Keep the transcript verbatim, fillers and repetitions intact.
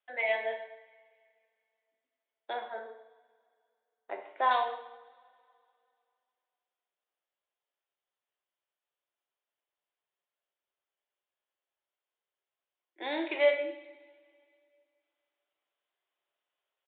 Canela. Aham. A de sal. Hum, que delícia.